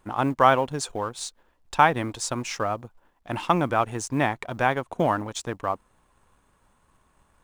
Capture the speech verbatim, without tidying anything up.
and unbridled his horse, tied him to some shrub, and hung about his neck a bag of corn which they brought.